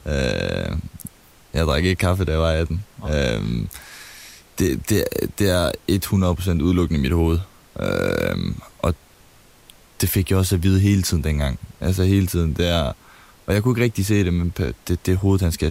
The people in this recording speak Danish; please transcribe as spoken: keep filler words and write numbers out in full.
Øh, jeg drak ikke kaffe, da jeg var atten. Okay. Øh, det, det, det er hundrede procent udelukkende i mit hoved. Øh, og det fik jeg også at vide hele tiden dengang. Altså hele tiden. Det er, og jeg kunne ikke rigtig se det, men det, det hoved, han skal